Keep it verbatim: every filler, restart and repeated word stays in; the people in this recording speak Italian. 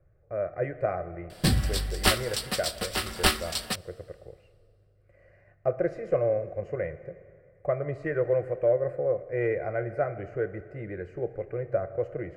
uh, aiutarli in, questo, in maniera efficace in, questa, in questo percorso. Altresì sono un consulente. Quando mi siedo con un fotografo e analizzando i suoi obiettivi e le sue opportunità costruisco